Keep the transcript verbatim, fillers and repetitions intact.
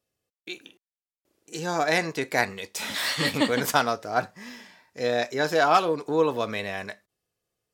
Joo, en tykännyt, niin kuin sanotaan. Ja se alun ulvominen